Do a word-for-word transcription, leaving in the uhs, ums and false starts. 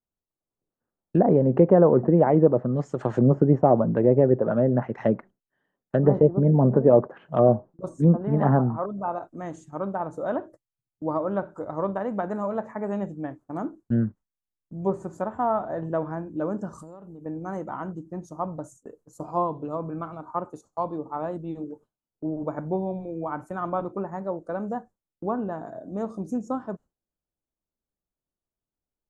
لا يعني كده كده لو قلت لي عايز ابقى في النص، ففي النص دي صعبه، انت كده كده بتبقى مايل ناحيه حاجه. فانت ماشي شايف بص مين منطقي خليني، اكتر؟ اه. بص مين مين خليني ه- اهم؟ هرد على ماشي هرد على سؤالك، وهقول لك هرد عليك بعدين هقول لك حاجه تانية في دماغي، تمام. امم. بص بصراحه لو هن... لو انت هتخيرني بين ان انا يبقى عندي اتنين صحاب، بس صحاب اللي هو بالمعنى الحرفي صحابي وحبايبي و... وبحبهم وعارفين عن بعض كل حاجه والكلام ده، ولا مية وخمسين صاحب